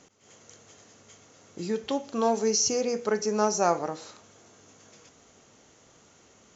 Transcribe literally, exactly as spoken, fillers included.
ютуб новые серии про динозавров